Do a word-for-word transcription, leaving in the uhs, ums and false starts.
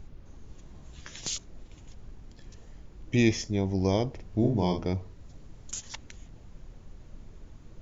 песня влад бумага